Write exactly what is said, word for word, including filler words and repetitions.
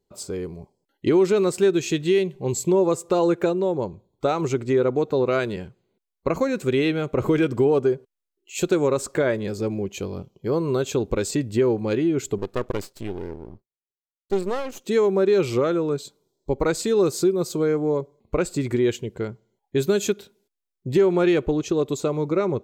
ему. И уже на следующий день он снова стал экономом, там же, где и работал ранее. Проходит время, проходят годы. Что-то его раскаяние замучило, и он начал просить Деву Марию, чтобы та простила его. Ты знаешь, Дева Мария жалилась, попросила сына своего простить грешника. И значит, Дева Мария получила ту самую грамоту,